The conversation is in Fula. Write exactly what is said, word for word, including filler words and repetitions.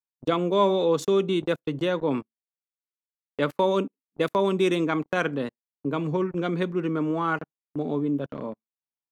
Janngoowo o soodi defte jeegom ɗe faw ɗe fawndiri ngam tarde ngam hol ngam heɓlude mémoire mo o windata o.